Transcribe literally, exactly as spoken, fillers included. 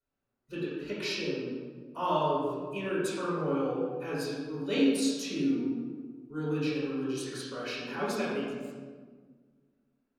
the depiction of inner turmoil as it relates to religion and religious expression? How does that make you feel?